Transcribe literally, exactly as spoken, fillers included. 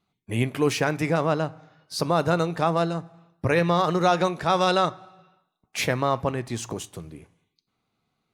నీ ఇంట్లో శాంతి కావాలా, సమాధానం కావాలా, ప్రేమ అనురాగం కావాలా, క్షమాపణ తీసుకొస్తుంది.